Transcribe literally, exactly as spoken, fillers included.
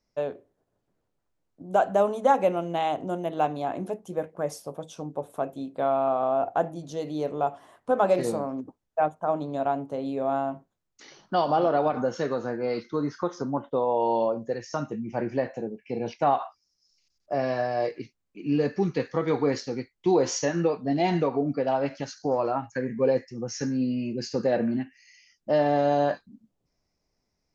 eh, da, da un'idea che non è, non è la mia, infatti per questo faccio un po' fatica a digerirla. Poi magari Sì. sono in realtà un ignorante io, eh. No, ma allora guarda, sai cosa? Che il tuo discorso è molto interessante e mi fa riflettere perché in realtà eh, il, il punto è proprio questo, che tu essendo, venendo comunque dalla vecchia scuola, tra virgolette, passami questo termine, eh,